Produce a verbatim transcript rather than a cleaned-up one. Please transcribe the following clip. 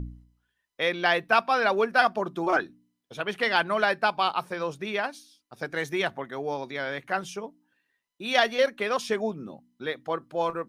en la etapa de la Vuelta a Portugal. Sabéis que ganó la etapa hace dos días, hace tres días porque hubo día de descanso, y ayer quedó segundo. Le, por, por,